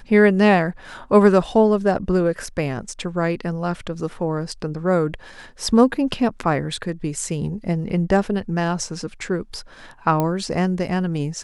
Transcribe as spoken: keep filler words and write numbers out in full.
here and there, over the whole of that blue expanse, to right and left of the forest and the road, smoking campfires could be seen, and indefinite masses of troops, ours and the enemy's,